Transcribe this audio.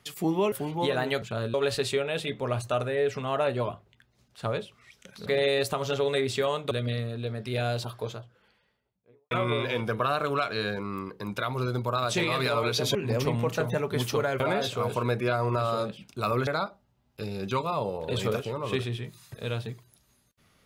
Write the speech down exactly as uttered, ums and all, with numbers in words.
Fútbol, fútbol. Y el año, o sea, doble sesiones y por las tardes una hora de yoga, ¿sabes? Que estamos en segunda división, donde me, le metía esas cosas. En, en temporada regular, en, en tramos de temporada sí, que no había doble sesión. Le da mucha importancia a lo que es fuera del planes. A lo mejor metía una. La doble era eh, yoga o eso meditación. Es. Sí, sí, sí. Era así.